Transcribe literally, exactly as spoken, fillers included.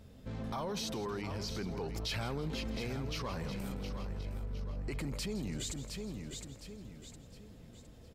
Our story has been both challenge and triumph. It continues, continues, continues.